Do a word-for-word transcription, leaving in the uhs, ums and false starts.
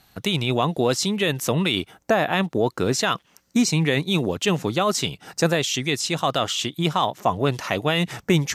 蒂尼王国新任总理戴安博阁下，一行人应我政府邀请，将在十月七号到十一号访问台湾，并